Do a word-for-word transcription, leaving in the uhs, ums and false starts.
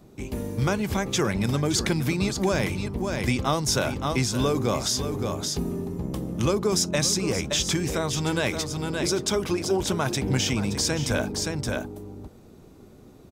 Manufacturing in the most convenient way. The answer is Logos. Logos S C H two thousand eight is a totally automatic machining center.